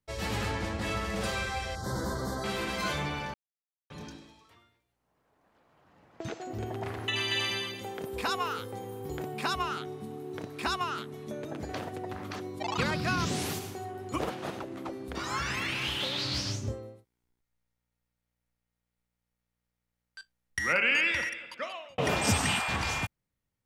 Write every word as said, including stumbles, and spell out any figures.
Come on! Come on! Come on! Here I come! Ready? Go!